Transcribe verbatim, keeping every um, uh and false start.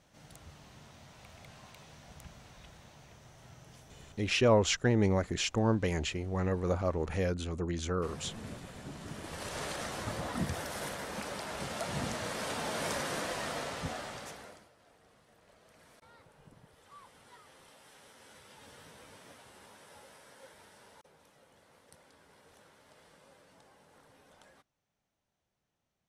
A shell screaming like a storm banshee went over the huddled heads of the reserves.